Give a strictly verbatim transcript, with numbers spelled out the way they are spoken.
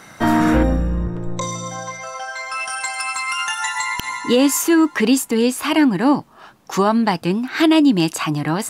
예수 그리스도의 사랑으로 구원받은 하나님의 자녀로